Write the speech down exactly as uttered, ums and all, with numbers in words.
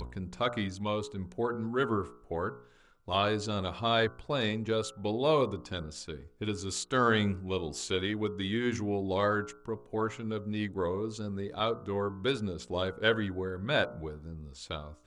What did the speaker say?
Kentucky's most important river port, lies on a high plain just below the Tennessee. It is a stirring little city with the usual large proportion of Negroes and the outdoor business life everywhere met with in the South.